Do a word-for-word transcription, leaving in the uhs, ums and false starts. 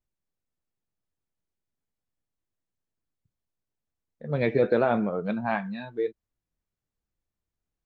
Thế mà ngày xưa tớ làm ở ngân hàng nhá, bên